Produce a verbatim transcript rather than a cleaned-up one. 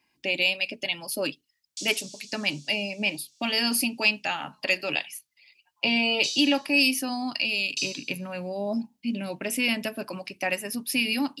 T R M que tenemos hoy. De hecho, un poquito men- eh, menos. Ponle dos cincuenta, tres dólares. Eh, y lo que hizo eh, el, el, nuevo, el nuevo presidente fue como quitar ese subsidio